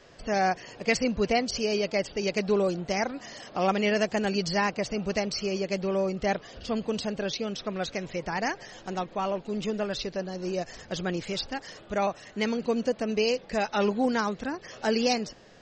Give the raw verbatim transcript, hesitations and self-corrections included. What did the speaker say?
Aquesta, aquesta impotència i aquest, i aquest dolor intern, la manera de canalitzar aquesta impotència i aquest dolor intern són concentracions com les que hem fet ara, en el qual el conjunt de la ciutadania es manifesta, però anem en compte també que algun altre aliens